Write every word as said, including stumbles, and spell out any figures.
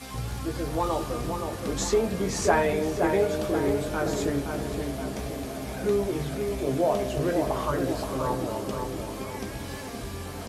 This is one of them, one of them, which seem to be saying, giving us clues as to who is or what is really behind this phenomenon.